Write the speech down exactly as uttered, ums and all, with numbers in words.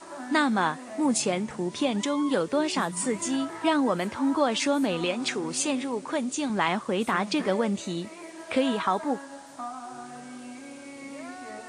那么，目前图片中有多少刺激？让我们通过说美联储陷入困境来回答这个问题。可以毫不